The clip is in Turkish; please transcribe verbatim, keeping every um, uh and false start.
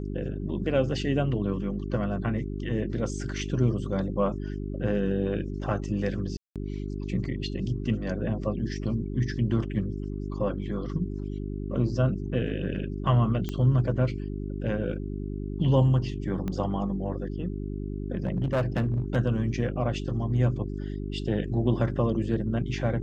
Eee, bu biraz da şeyden dolayı oluyor muhtemelen, hani, eee, biraz sıkıştırıyoruz galiba, eee, tatillerimizi. Çünkü, işte, gittiğim yerde en fazla üç dön üç gün, dört gün kalabiliyorum. O yüzden, eee, tamamen sonuna kadar, eee, kullanmak istiyorum zamanımı oradaki. O yüzden giderken, gitmeden önce araştırmamı yapıp, işte, Google haritalar üzerinden işaret